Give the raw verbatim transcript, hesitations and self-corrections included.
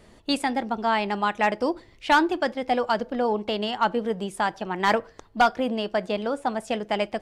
ఈ సందర్భంగా ఆయన మాట్లాడుతూ శాంతి భద్రతలు అదుపులో ఉంటేనే అభివృద్ధి సాధ్యమన్నారు. బక్రీద్ నేపథ్యంలో సమస్యలు తలెత్త